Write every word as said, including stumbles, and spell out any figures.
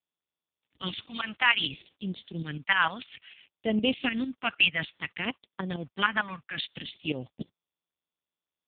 Els comentaris instrumentals també fan un paper destacat en el pla de l'orquestració.